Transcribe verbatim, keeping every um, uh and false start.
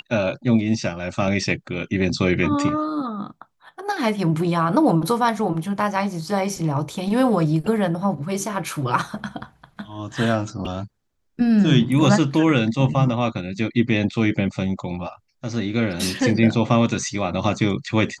呃用音响来放一些歌，一边做一边听。啊，那还挺不一样。那我们做饭的时候，我们就大家一起坐在一起聊天，因为我一个人的话，我不会下厨啦。哦，这样子吗？对，嗯，如果是我们多人做饭的话，可能就一边做一边分工吧。但是一个人静是的。静做饭或者洗碗的话就，就会